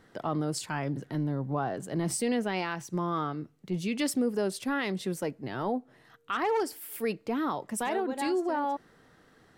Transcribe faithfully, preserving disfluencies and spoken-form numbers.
on those chimes, and there was. And as soon as I asked Mom, did you just move those chimes? She was like, no. I was freaked out because I don't do well.